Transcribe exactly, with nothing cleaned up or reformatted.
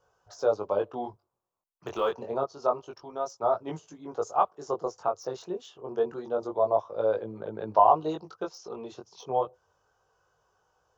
Ja, sobald du mit Leuten enger zusammen zu tun hast, ne, nimmst du ihm das ab? Ist er das tatsächlich? Und wenn du ihn dann sogar noch äh, im, im, im wahren Leben triffst und nicht jetzt nicht nur